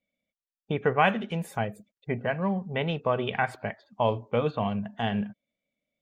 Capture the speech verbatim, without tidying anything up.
He provided insights into general many-body aspects of boson and